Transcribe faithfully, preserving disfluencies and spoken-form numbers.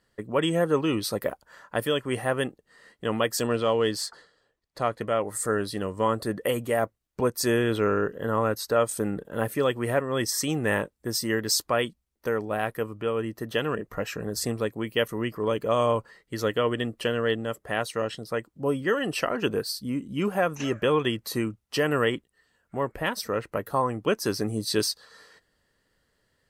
Like, what do you have to lose? Like, I, I feel like we haven't, you know, Mike Zimmer's always talked about for his, you know, vaunted A-gap blitzes or and all that stuff, and, and I feel like we haven't really seen that this year despite their lack of ability to generate pressure. And it seems like week after week we're like, oh, he's like, oh, we didn't generate enough pass rush. And it's like, well, you're in charge of this. You you have the ability to generate more pass rush by calling blitzes, and he's just